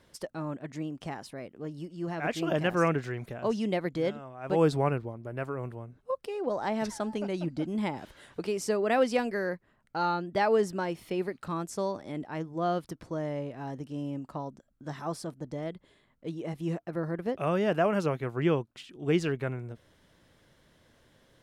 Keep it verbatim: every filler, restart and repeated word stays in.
to own a Dreamcast, right? Well, you, you have Actually, a Dreamcast. Actually, I never owned a Dreamcast. Oh, you never did? No, I've but always wanted one, but I never owned one. Okay, well, I have something that you didn't have. Okay, so when I was younger, um, that was my favorite console, and I loved to play uh, the game called The House of the Dead. Uh, you, have you ever heard of it? Oh, yeah, that one has like a real sh- laser gun in the...